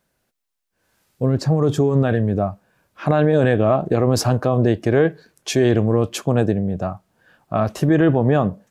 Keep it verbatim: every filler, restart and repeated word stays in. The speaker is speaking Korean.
오늘 참으로 좋은 날입니다. 하나님의 은혜가 여러분의 삶 가운데 있기를 주의 이름으로 축원해 드립니다. 아, 티비를 보면